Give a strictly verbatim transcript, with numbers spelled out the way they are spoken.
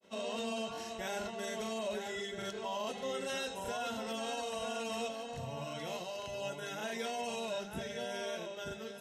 گرمگاهی به ما کند زهرا پایان حیات من و